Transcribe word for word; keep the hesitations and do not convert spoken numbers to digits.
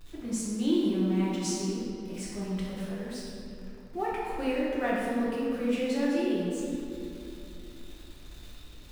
"Goodness me, your Majesty," exclaimed the first. "What queer, dreadful-looking creatures are these?"